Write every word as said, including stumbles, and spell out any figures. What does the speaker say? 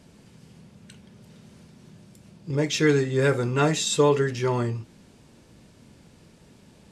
Make sure that you have a nice solder join.